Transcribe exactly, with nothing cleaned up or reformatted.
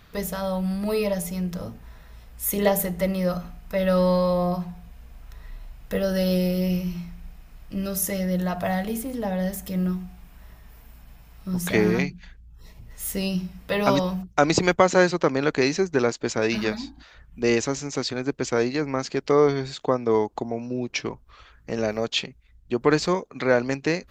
pesado, muy grasiento, sí las he tenido, pero, pero de, no sé, de la parálisis, la verdad es que no. O Ok. sea, sí, A mí, pero a mí sí me pasa eso también lo que dices de las ajá, pesadillas, de esas sensaciones de pesadillas, más que todo es cuando como mucho en la noche. Yo por eso realmente